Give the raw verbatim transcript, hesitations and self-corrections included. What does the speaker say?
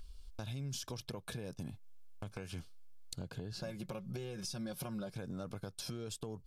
Það er heimskortur á kreatíni. Það er crazy. Það er crazy. Það er ekki bara við sem ég að framlega kreatín, það er bara tvö stór